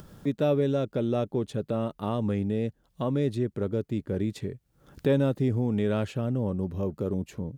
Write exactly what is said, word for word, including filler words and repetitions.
વિતાવેલા કલાકો છતાં આ મહિને અમે જે પ્રગતિ કરી છે, તેનાથી હું નિરાશાનો અનુભવ કરું છું.